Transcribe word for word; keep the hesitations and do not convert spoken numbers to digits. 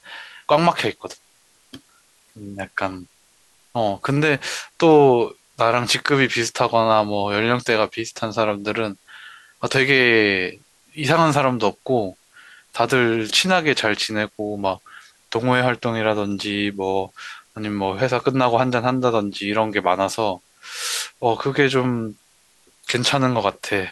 꽉 막혀 있거든. 음, 약간, 어, 근데 또 나랑 직급이 비슷하거나 뭐 연령대가 비슷한 사람들은 아, 되게 이상한 사람도 없고 다들 친하게 잘 지내고 막 동호회 활동이라든지 뭐 아니면 뭐 회사 끝나고 한잔 한다든지 이런 게 많아서 어, 그게 좀 괜찮은 것 같아.